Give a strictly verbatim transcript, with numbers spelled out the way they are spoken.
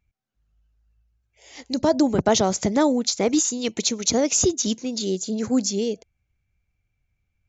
Ну подумай, пожалуйста, научно объясни мне, почему человек сидит на диете и не худеет.